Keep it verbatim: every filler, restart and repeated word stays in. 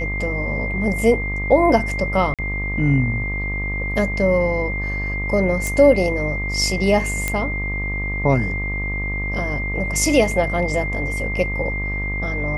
えっと、まあ、ぜ音楽とか、うん。あと、このストーリーのシリアスさ、はい。あ、なんかシリアスな感じだったんですよ、結構。あの、